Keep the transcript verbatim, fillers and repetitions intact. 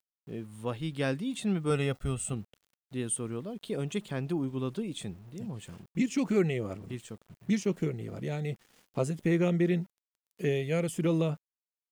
e, vahiy geldiği için mi böyle yapıyorsun diye soruyorlar ki önce kendi uyguladığı için, değil mi hocam? Birçok örneği var. Birçok birçok örneği var. Yani Hazreti Peygamber'in e, ya Resulallah